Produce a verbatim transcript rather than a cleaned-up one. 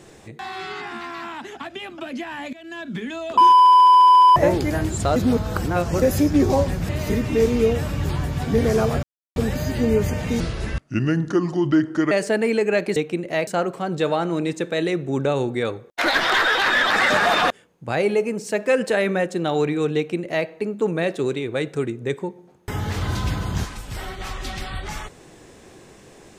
अभी मजा आएगा ना भिड़ो। ऐसी भी हो सिर्फ मेरी हो, मेरे अलावा तुम किसी की नहीं हो सकती। इन अंकल को देखकर ऐसा नहीं लग रहा कि लेकिन शाहरुख खान जवान होने से पहले बूढ़ा हो गया हो भाई। लेकिन शक्ल चाहे मैच ना हो रही हो, लेकिन एक्टिंग तो मैच हो रही है भाई थोड़ी। देखो